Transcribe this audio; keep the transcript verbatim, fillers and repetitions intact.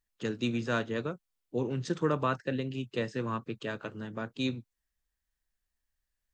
जल्दी वीज़ा आ जाएगा। और उनसे थोड़ा बात कर लेंगे कि कैसे वहाँ पे क्या करना है। बाकी